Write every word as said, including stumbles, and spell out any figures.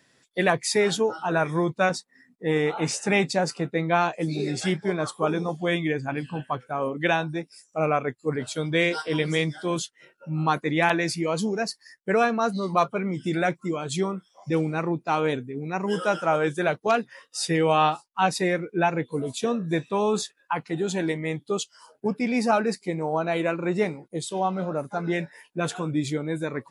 el acceso a las rutas eh, estrechas que tenga el municipio, en las cuales no puede ingresar el compactador grande para la recolección de elementos materiales y basuras, pero además nos va a permitir la activación de una ruta verde, una ruta a través de la cual se va a hacer la recolección de todos aquellos elementos utilizables que no van a ir al relleno. Esto va a mejorar también las condiciones de recolección.